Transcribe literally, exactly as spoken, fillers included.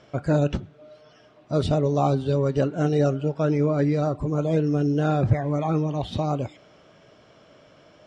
وبركاته. أسأل الله عز وجل أن يرزقني وإياكم العلم النافع والعمل الصالح.